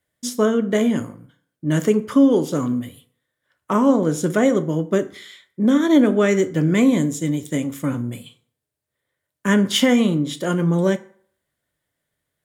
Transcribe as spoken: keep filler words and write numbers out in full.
slowed down. Nothing pulls on me. All is available, but not in a way that demands anything from me. I'm changed on a molecular